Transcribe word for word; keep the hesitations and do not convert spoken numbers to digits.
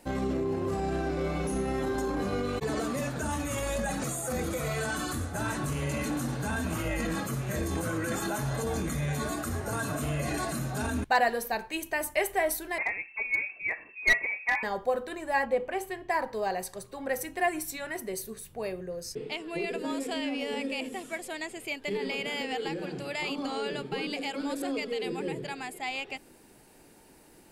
Para los artistas, esta es una Una oportunidad de presentar todas las costumbres y tradiciones de sus pueblos. Es muy hermoso debido a que estas personas se sienten alegres de ver la cultura y todos los bailes hermosos que tenemos nuestra Masaya. Que